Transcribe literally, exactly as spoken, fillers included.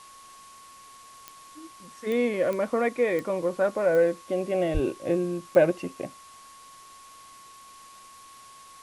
Sí, a lo mejor hay que concursar para ver quién tiene el, el peor chiste.